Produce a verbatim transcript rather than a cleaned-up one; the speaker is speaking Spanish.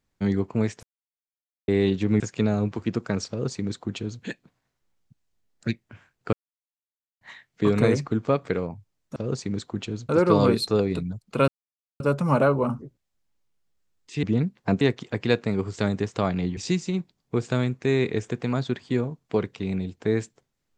Amigo, ¿cómo estás? Eh, yo me es que nada un poquito cansado, si me escuchas. Ay, co- Pido Ok. una disculpa, pero si me escuchas, No te pues todo, preocupes. todo T- bien, ¿no? Trata de tomar agua. Sí, bien. Antes aquí, aquí la tengo, justamente estaba en ello. Sí, sí, justamente este tema surgió porque en el test